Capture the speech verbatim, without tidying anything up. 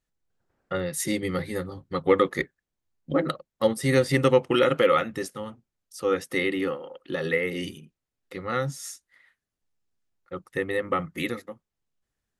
Ah, sí, me imagino, ¿no? Me acuerdo que, bueno, aún sigue siendo popular, pero antes, ¿no? Soda Stereo, La Ley, ¿qué más? Creo que termina en vampiros, ¿no?